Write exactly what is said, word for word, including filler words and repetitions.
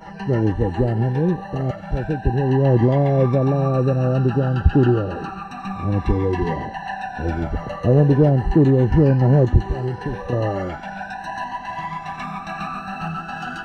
There we go, John Henry. Uh, perfect, and here we are live, uh, live in our underground studios. Amateur radio. There we go. Our underground studios here in the heart of San Francisco.